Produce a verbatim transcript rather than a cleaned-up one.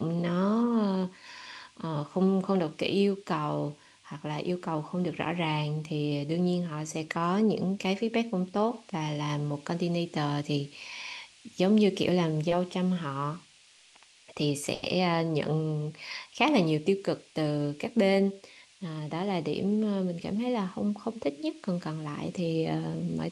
nó, ờ, không không được cái yêu cầu, hoặc là yêu cầu không được rõ ràng, thì đương nhiên họ sẽ có những cái feedback không tốt. Và làm một coordinator thì giống như kiểu làm dâu trăm họ, thì sẽ nhận khá là nhiều tiêu cực từ các bên. À, đó là điểm mình cảm thấy là không không thích nhất. Còn còn lại thì uh, mọi